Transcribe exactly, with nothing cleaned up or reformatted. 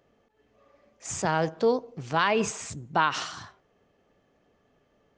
Salto Weißbach.